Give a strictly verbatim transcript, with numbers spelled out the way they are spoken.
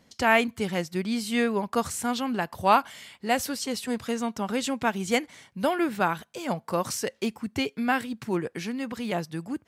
Thérèse de Lisieux ou encore Saint-Jean-de-la-Croix. L'association est présente en région parisienne, dans le Var et en Corse. Écoutez Marie-Paule Genebrias de Goutte